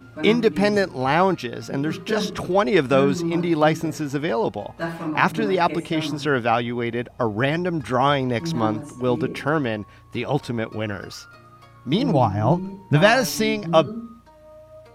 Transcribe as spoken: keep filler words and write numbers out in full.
independent lounges, and there's just twenty of those indie licenses available. After the applications are evaluated, a random drawing next month will determine the ultimate winners. Meanwhile, Nevada's seeing a